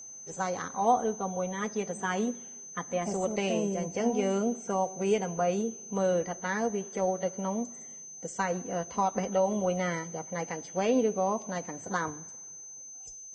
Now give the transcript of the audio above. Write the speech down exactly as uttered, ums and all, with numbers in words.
say à ó đưa còn mùi ná chia ta say à tè sụt tè chẳng chẳng dưỡng sột vía đầm bấy mờ thật tá vì châu được nóng ta say thọt bẹ đốn mùi nà dập này càng chuối đưa có này càng đầm